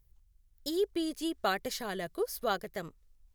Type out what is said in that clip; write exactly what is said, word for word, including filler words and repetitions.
E P G పాఠషాలాకు స్వాగతం.